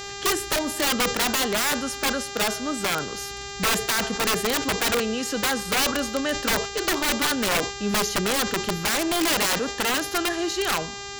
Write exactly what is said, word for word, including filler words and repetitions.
que estão sendo trabalhados para os próximos anos. Destaque, por exemplo, para o início das obras do metrô e do Rodoanel, investimento que vai melhorar o trânsito na região.